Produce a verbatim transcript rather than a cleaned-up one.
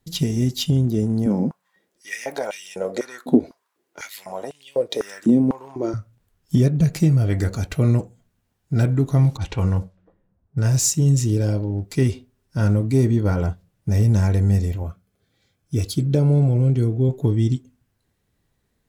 Ppikipiki ey'ekingi ennyo yayagala yeenogereko avumule ennyonta eyali emuluma. Yaddako emabega katono n'addukamu katono n'asinziira abuuke anoge ebibala naye n'alemererwa. Yakiddamu omulundi ogwokubiri.